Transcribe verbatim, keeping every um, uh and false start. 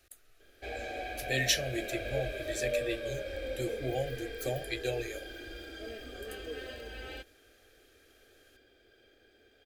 Belchamp était membre des académies de Rouen, de Caen et d'Orléans.